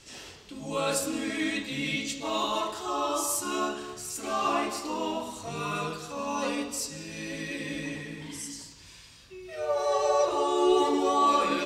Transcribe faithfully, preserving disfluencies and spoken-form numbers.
Du es nötig par Kasse, streit doch ein Kreuz ist. Ja,